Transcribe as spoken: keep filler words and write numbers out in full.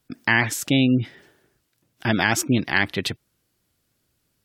asking, I'm asking an actor to